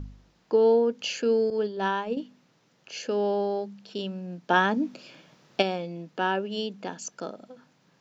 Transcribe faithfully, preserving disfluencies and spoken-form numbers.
Gochujang, Cheo Kim Ban and Barry Desker